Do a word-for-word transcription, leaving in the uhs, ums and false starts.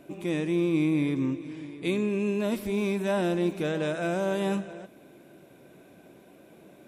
كريم إن في ذلك لآية